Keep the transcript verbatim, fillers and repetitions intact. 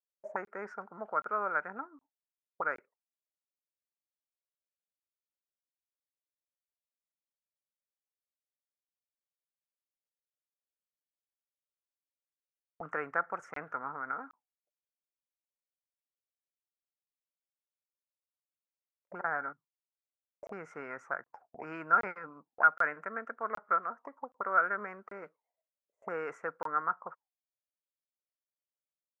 aceite son como cuatro dólares, ¿no? Por ahí. Un treinta por ciento más o menos. Claro. Sí, sí, exacto. Y no, y aparentemente por los pronósticos probablemente se, se ponga más costoso.